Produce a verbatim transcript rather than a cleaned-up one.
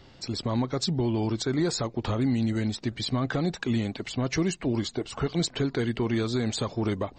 წლის მამაკაცი ბოლო ორი წელია საკუთარი მინივენის ტიპის მანქანით კლიენტებს, მათ შორის ტურისტებს, ქვეყნის მთელ ტერიტორიაზე ემსახურება.